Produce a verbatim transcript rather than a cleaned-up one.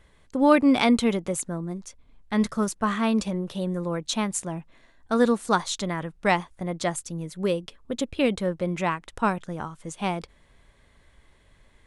The warden entered at this moment, and close behind him came the Lord Chancellor, a little flushed and out of breath, and adjusting his wig, which appeared to have been dragged partly off his head.